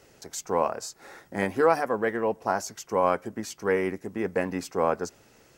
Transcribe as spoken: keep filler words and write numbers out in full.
straws. And here I have a regular old plastic straw. It could be straight, it could be a bendy straw. It doesn't